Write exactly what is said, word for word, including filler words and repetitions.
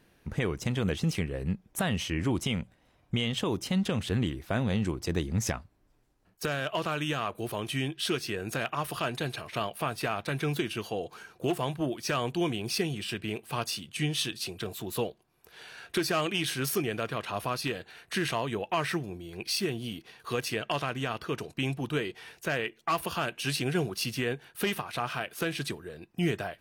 配有签证的申请人暂时入境，免受签证审理繁文缛节的影响。在澳大利亚国防军涉嫌在阿富汗战场上犯下战争罪之后，国防部向多名现役士兵发起军事行政诉讼。这项历时四年的调查发现，至少有二十五名现役和前澳大利亚特种兵部队在阿富汗执行任务期间非法杀害三十九人，虐待